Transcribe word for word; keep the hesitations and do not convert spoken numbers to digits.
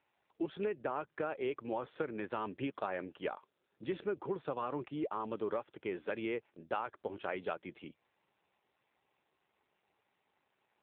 اس نے ڈاک کا ایک مؤثر نظام بھی قائم کیا جس میں گھڑ سواروں کی آمد و رفت کے ذریعے ڈاک پہنچائی جاتی تھی۔